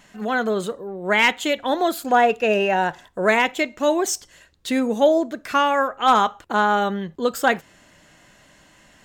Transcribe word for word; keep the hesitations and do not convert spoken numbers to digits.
one of those ratchet, almost like a uh, ratchet post to hold the car up. Um, looks like